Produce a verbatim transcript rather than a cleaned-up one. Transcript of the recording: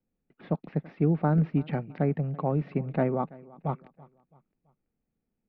熟食小販市場制訂改善計劃或